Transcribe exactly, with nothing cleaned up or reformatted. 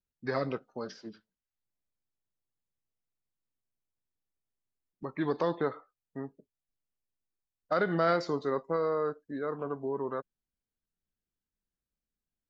ध्यान रखूंगा इस चीज। बाकी बताओ क्या। हम्म। अरे मैं सोच रहा था कि यार मैंने बोर हो रहा